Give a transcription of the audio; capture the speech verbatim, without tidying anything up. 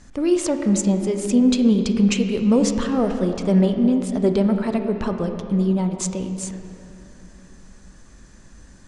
Three circumstances seem to me to contribute most powerfully to the maintenance of the Democratic Republic in the United States.